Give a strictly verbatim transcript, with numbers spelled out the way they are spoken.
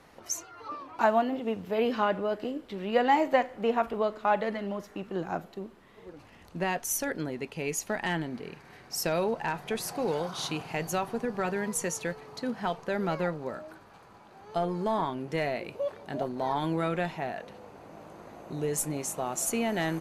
I want them to be very hardworking, to realize that they have to work harder than most people have to. That's certainly the case for Anandi. So after school, she heads off with her brother and sister to help their mother work. A long day and a long road ahead. Liz Neeslaw, C N N